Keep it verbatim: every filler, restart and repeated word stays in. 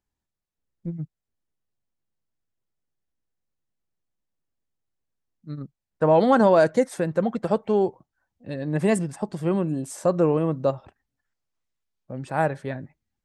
مم. مم. طب عموما هو كتف انت ممكن تحطه، ان في ناس بتحطه في يوم الصدر ويوم الظهر، فمش عارف يعني.